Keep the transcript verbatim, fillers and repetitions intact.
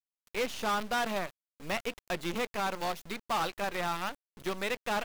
ਇਹ ਸ਼ਾਨਦਾਰ ਹੈ! ਮੈਂ ਇੱਕ ਅਜਿਹੇ ਕਾਰ ਵਾਸ਼ ਦੀ ਭਾਲ ਕਰ ਰਿਹਾ ਹਾਂ ਜੋ ਮੇਰੇ ਘਰ